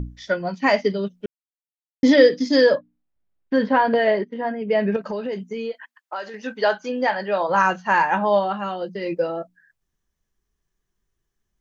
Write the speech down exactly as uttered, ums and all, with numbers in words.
什么菜系都吃，就是就是四川对四川那边，比如说口水鸡啊、呃，就是就比较经典的这种辣菜，然后还有这个